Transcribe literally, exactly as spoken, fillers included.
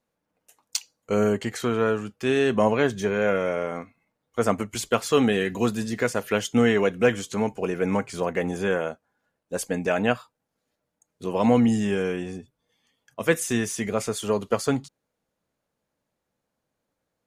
Euh, quelque chose à ajouter? Ben en vrai, je dirais. Euh... Après, c'est un peu plus perso, mais grosse dédicace à Flash Snow et White Black justement pour l'événement qu'ils ont organisé euh, la semaine dernière. Ils ont vraiment mis. Euh, ils- En fait, c'est c'est grâce à ce genre de personnes